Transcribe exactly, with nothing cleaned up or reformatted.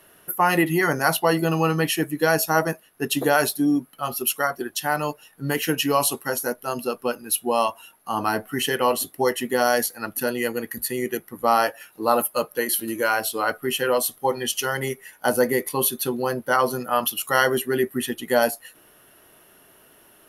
find it here, and that's why you're going to want to make sure, if you guys haven't, that you guys do um, subscribe to the channel, and make sure that you also press that thumbs up button as well. Um, I appreciate all the support, you guys, and I'm telling you, I'm going to continue to provide a lot of updates for you guys. So I appreciate all the support in this journey as I get closer to one thousand um, subscribers. Really appreciate you guys.